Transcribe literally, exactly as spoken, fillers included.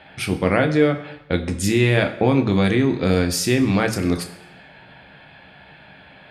шоу по радио, где он говорил семь матерных слов.